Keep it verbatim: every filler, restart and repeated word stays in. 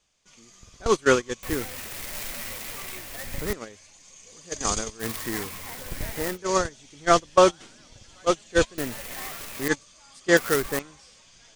That was really good too. But anyways, we're heading on over into Pandora. As you can hear all the bugs, bugs chirping and weird scarecrow things.